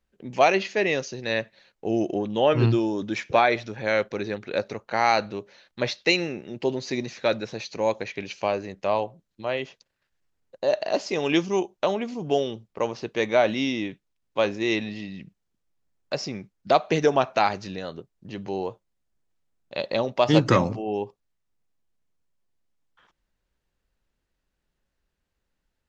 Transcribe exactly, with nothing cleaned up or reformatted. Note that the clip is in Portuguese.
várias diferenças, né? O, o nome Hum. do- dos pais do Harry, por exemplo, é trocado, mas tem um- todo um significado dessas trocas que eles fazem e tal. Mas é, é assim, é um livro, é um livro bom pra você pegar ali, fazer ele, de- assim, dá pra perder uma tarde lendo, de boa. É, é um Então, passatempo.